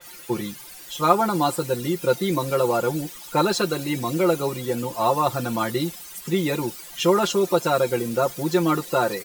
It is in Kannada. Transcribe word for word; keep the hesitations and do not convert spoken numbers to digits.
ಪುರಿ. ಶ್ರಾವಣ ಮಾಸದಲ್ಲಿ ಪ್ರತಿ ಮಂಗಳವಾರವೂ ಕಲಶದಲ್ಲಿ ಮಂಗಳಗೌರಿಯನ್ನು ಆವಾಹನ ಮಾಡಿ ಸ್ತ್ರೀಯರು ಷೋಡಶೋಪಚಾರಗಳಿಂದ ಪೂಜೆ ಮಾಡುತ್ತಾರೆ.